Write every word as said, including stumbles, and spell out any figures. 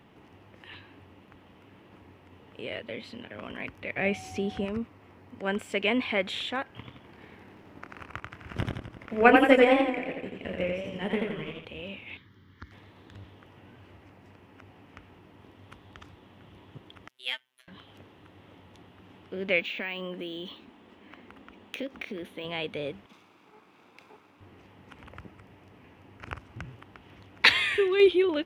Yeah, there's another one right there. I see him. Once again, headshot. Once, Once again, again. Oh, there's another one right there. Yep. Ooh, they're trying the cuckoo thing I did. The way he looked.